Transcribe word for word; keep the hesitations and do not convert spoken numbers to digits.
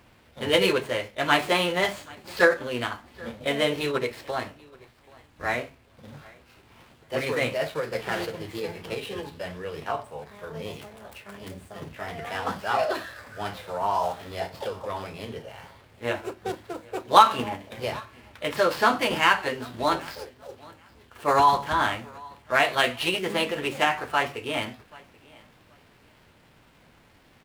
And then he would say, am I saying this? Certainly not. And then he would explain. Right? That's where, that's where the concept of deification has been really helpful for me in, in trying to balance out once for all and yet still growing into that. Yeah. Walking in it. Yeah. And so something happens once for all time, right? Like Jesus ain't going to be sacrificed again.